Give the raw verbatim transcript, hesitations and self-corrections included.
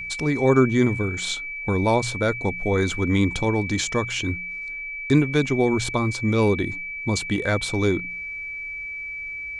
vastly ordered universe, where loss of equipoise would mean total destruction, individual responsibility must be absolute.